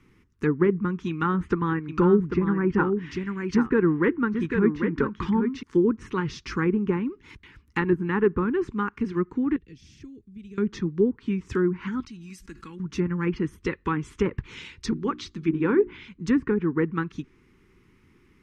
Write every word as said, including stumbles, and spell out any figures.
The Red Monkey Mastermind Gold Mastermind Generator. Gold Generator. Just go to redmonkeycoaching.com forward slash trading game. And as an added bonus, Mark has recorded a short video to walk you through how to use the Gold Generator step by step. To watch the video, just go to Red Monkey